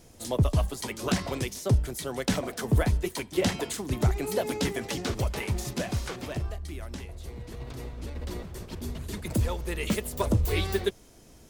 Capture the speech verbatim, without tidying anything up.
Mother offers neglect when they so concerned with coming correct. They forget that truly rocking's never giving people what they expect. So let that be our niche. You can tell that it hits by the way that the